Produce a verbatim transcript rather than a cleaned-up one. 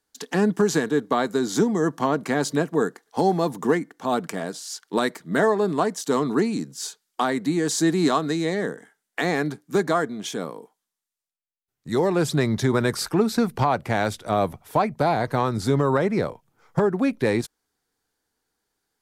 and presented by the Zoomer Podcast Network, home of great podcasts like Marilyn Lightstone Reads, Idea City on the Air, and The Garden Show. You're listening to an exclusive podcast of Fight Back on Zoomer Radio, heard weekdays